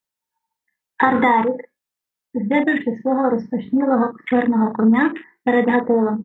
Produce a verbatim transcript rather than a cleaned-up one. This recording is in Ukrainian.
Ардарік, зведивши свого розпашнілого чорного коня перед Гатилом,